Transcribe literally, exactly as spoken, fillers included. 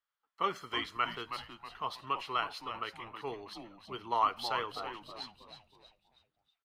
Both of these methods cost much less than making calls with live sales agents.